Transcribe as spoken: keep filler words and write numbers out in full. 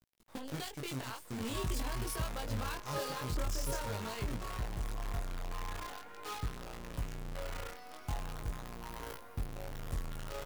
हुनकर पिता नीक ढंग सँ बजबाक कला प्रोफेसर रहै।